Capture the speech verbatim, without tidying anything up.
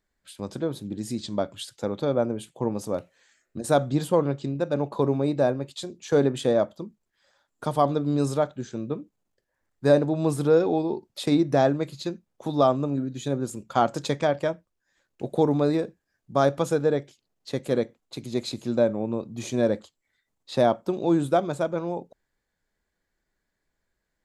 Hatırlıyor musun? Birisi için bakmıştık tarota ve bende bir koruması var. Mesela bir sonrakinde ben o korumayı delmek için şöyle bir şey yaptım. Kafamda bir mızrak düşündüm. Ve hani bu mızrağı o şeyi delmek için kullandığım gibi düşünebilirsin. Kartı çekerken o korumayı bypass ederek, çekerek, çekecek şekilde hani onu düşünerek şey yaptım. O yüzden mesela ben o